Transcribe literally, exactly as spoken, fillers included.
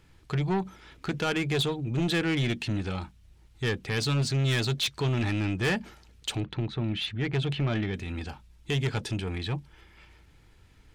그리고 그 딸이 계속 문제를 일으킵니다. 예, 대선 승리해서 집권은 했는데 정통성 시비에 계속 휘말리게 됩니다. 예, 이게 같은 점이죠.